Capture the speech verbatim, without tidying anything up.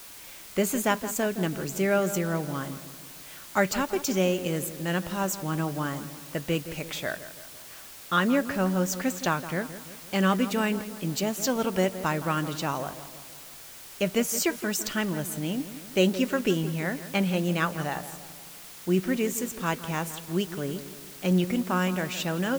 This is episode number zero zero one. Our topic today is Menopause one oh one, the big picture. I'm your co-host, Chris Doctor, and I'll be joined in just a little bit by Rhonda Jolliffe. If this is your first time listening, thank you for being here and hanging out with us. We produce this podcast weekly, and you can find our show notes